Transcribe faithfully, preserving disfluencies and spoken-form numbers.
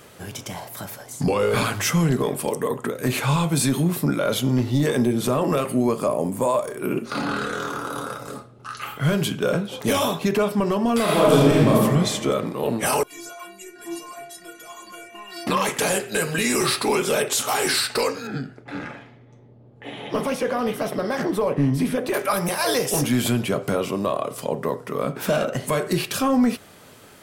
Bitte, Frau Voss. Moja, Entschuldigung, Frau Doktor. Ich habe Sie rufen lassen hier in den Saunaruheraum, weil... Hören Sie das? Ja. Hier darf man normalerweise nicht mal flüstern und... Ja, und diese angeblich so reizende Dame lag da hinten im Liegestuhl seit zwei Stunden. Man weiß ja gar nicht, was man machen soll. Mhm. Sie verdirbt einem ja alles. Und Sie sind ja Personal, Frau Doktor. Weil ich traue mich...